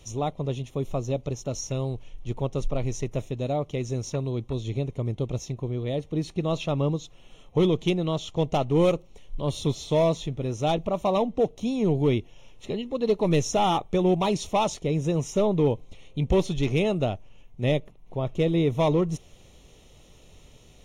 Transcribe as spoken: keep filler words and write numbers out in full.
lá quando a gente foi fazer a prestação de contas para a Receita Federal, que é a isenção no imposto de renda, que aumentou para cinco mil reais, por isso que nós chamamos Rui Lucchini, nosso contador, nosso sócio, empresário, para falar um pouquinho, Rui. Acho que a gente poderia começar pelo mais fácil, que é a isenção do imposto de renda, né, com aquele valor de